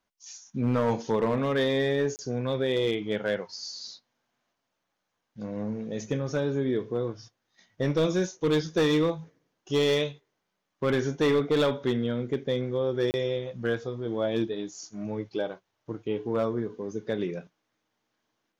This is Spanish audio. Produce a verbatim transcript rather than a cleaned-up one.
No, For Honor es uno de guerreros. No, es que no sabes de videojuegos. Entonces, por eso te digo que, por eso te digo que la opinión que tengo de Breath of the Wild es muy clara, porque he jugado videojuegos de calidad.